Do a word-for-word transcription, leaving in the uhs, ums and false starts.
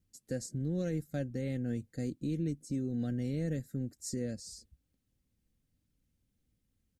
Estas nuraj fadenoj kaj ili tiumaniere funkcias.